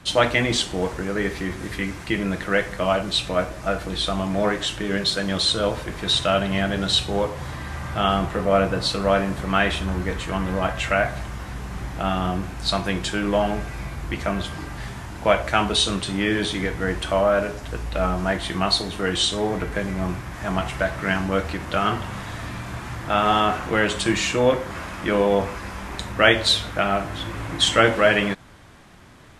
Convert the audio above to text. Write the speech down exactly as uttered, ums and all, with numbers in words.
It's like any sport really, if, you, if you're given the correct guidance by hopefully someone more experienced than yourself, if you're starting out in a sport, um, provided that's the right information, will get you on the right track. Um, something too long becomes quite cumbersome to use, you get very tired, it, it uh, makes your muscles very sore depending on how much background work you've done. Uh, whereas too short, your rates, uh, stroke rating